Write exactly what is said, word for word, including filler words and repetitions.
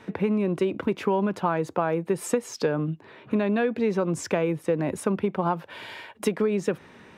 opinion, deeply traumatised by the system. You know, nobody's unscathed in it. Some people have degrees of